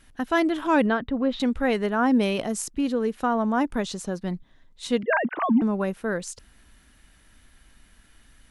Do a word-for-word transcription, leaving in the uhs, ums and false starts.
I find it hard not to wish and pray that I may as speedily follow my precious husband, should God call him away first.